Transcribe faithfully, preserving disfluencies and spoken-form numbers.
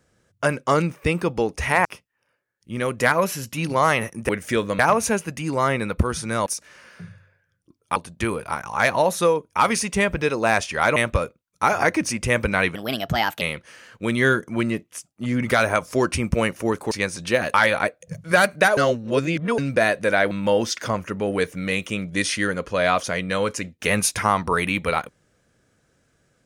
an unthinkable tack. You know, Dallas's D-line would feel them. Dallas has the D-line and the personnel to do it. I, I also, obviously Tampa did it last year. I don't, Tampa, I, I could see Tampa not even winning a playoff game when you're, when you, you got to have fourteen point fourth quarter against the Jets. I, I, that, that, no, was the bet that I'm most comfortable with making this year in the playoffs. I know it's against Tom Brady, but I,